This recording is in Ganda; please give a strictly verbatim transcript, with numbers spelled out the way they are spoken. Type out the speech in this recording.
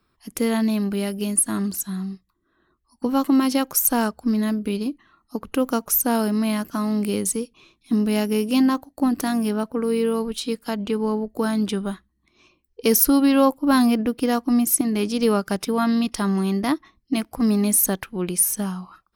ate era n'embuyaga ensaamusaamu. Okuva ku makya ku ssaawa kkumi na bbiri okutuuka ku ssaawa emu ey'akawungeezi, embuyaga egenda kukunta ng'eva ku luuyi lw'obukiikaddyo bw'obugwanjuba. Esuubirwa okuba ng'eddukira ku misinde egiri wakati wa mita mwenda ne kkumi n'essatu buli ssaawa.